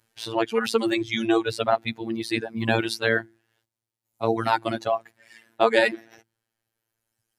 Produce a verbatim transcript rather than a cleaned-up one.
So like, what are some of the things you notice about people when you see them? You notice they're, oh, we're not going to talk. Okay.